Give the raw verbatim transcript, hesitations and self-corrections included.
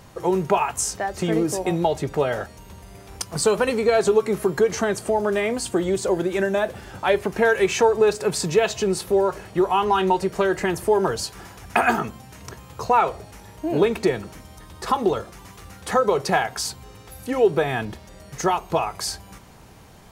their own bots That's to use cool. in multiplayer. So if any of you guys are looking for good Transformer names for use over the internet, I have prepared a short list of suggestions for your online multiplayer Transformers. Clout, hmm. LinkedIn, Tumblr, TurboTax, Fuel Band, Dropbox,